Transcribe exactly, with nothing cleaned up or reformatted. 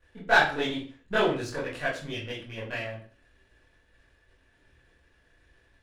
Get back, lady. No one is going to catch me and make me a man.